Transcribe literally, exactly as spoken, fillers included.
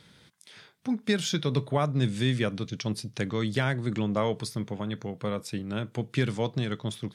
Punkt pierwszy to dokładny wywiad dotyczący tego, jak wyglądało postępowanie pooperacyjne po pierwotnej rekonstrukcji